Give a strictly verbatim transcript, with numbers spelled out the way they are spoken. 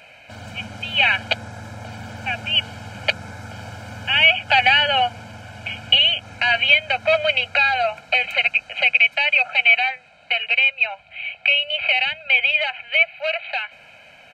Espía, Habib ha escalado y, habiendo comunicado el secretario general del gremio que iniciarán medidas de fuerza